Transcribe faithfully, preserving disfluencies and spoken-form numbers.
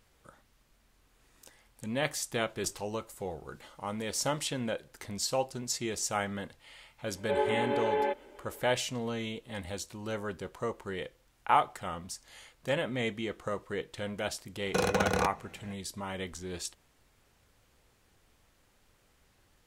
The next step is to look forward. On the assumption that the consultancy assignment has been handled professionally and has delivered the appropriate outcomes, then it may be appropriate to investigate what opportunities might exist